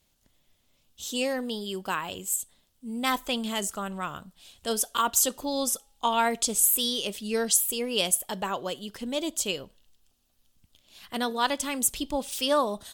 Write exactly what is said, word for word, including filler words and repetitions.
Hear me, you guys. Nothing has gone wrong. Those obstacles are to see if you're serious about what you committed to. And a lot of times people feel